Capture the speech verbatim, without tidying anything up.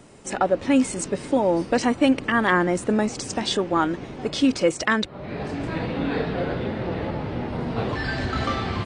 to other places before, but I think An An is the most special one, the cutest and